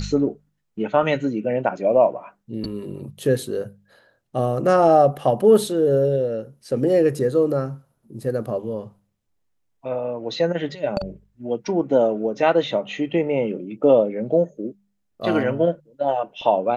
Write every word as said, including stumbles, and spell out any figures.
思路，也方便自己跟人打交道吧。嗯，确实。啊，那跑步是什么样一个节奏呢？你现在跑步？呃，我现在是这样，我住的我家的小区对面有一个人工湖，这个人啊工湖呢，跑完。